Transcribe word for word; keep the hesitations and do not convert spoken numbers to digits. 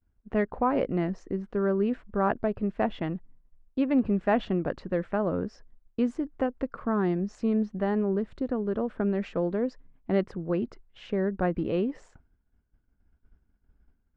Their quietness is the relief brought by confession, even confession but to their fellows. Is it that the crime seems then lifted a little from their shoulders, and its weight shared by the ace?